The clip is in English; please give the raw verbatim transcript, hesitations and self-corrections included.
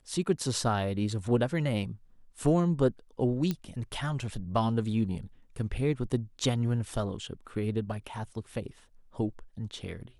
Secret societies of whatever name form but a weak and counterfeit bond of union compared with the genuine fellowship created by Catholic faith, hope, and charity.